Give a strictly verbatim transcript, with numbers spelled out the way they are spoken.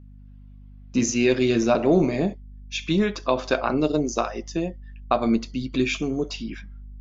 Die Serie Salome spielt auf der anderen Seite aber mit biblischen Motiven.